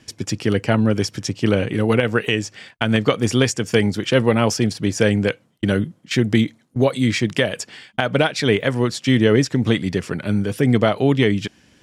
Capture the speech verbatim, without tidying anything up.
this particular camera, this particular, you know, whatever it is. And they've got this list of things which everyone else seems to be saying that, you know, should be what you should get. Uh, but actually, every studio is completely different. And the thing about audio, you just